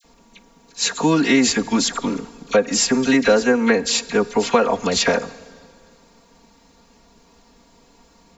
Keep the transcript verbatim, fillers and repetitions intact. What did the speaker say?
School is a good school, but it simply doesn't match the profile of my child.